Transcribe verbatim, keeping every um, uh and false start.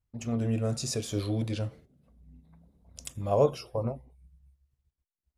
Du moins deux mille vingt-six, elle se joue où déjà? Au Maroc, je crois, non?